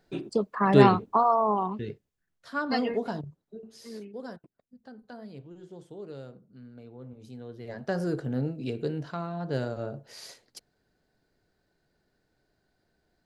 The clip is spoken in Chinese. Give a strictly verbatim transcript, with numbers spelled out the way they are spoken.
就爬到对哦，对，他那就是们我感觉嗯我感觉，但当然也不是说所有的嗯美国女性都是这样，但是可能也跟她的